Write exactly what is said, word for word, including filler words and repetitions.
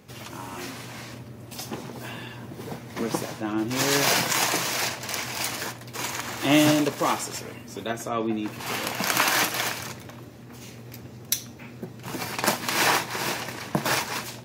Um, what's that down here? And the processor. So that's all we need to do.